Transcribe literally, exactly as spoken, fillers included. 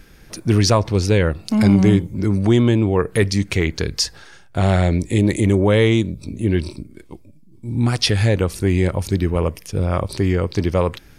The result was there, mm-hmm. and the, the women were educated um, in in a way, you know, much ahead of the of the developed uh, of the of the developed